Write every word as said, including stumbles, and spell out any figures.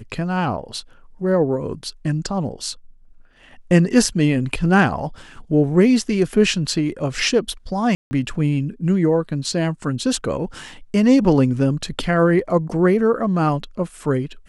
canals, railroads, and tunnels. An Isthmian canal will raise the efficiency of ships plying between New York and San Francisco, enabling them to carry a greater amount of freight